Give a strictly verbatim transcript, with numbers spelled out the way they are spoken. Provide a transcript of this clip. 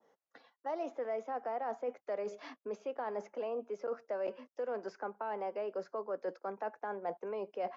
Välistada ei saa ka erasektoris mis iganes kliendi suhte või turunduskampaania käigus kogutud kontaktandmete müüki.